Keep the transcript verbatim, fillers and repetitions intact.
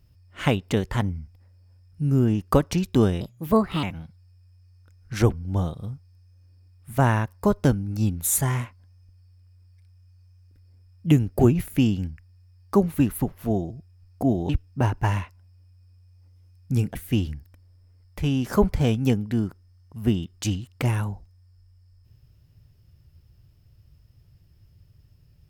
hãy trở thành người có trí tuệ vô hạn, rộng mở và có tầm nhìn xa. Đừng quấy phiền công việc phục vụ của bà bà. Nhưng phiền thì không thể nhận được vị trí cao.